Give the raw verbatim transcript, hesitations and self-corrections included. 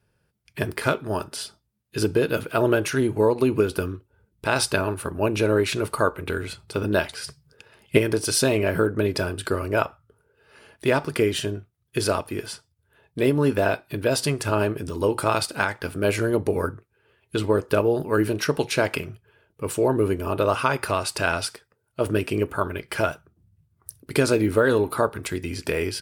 And cut once is a bit of elementary worldly wisdom passed down from one generation of carpenters to the next, and it's a saying I heard many times growing up. The application is obvious, namely that investing time in the low-cost act of measuring a board is worth double or even triple checking before moving on to the high-cost task of making a permanent cut. Because I do very little carpentry these days,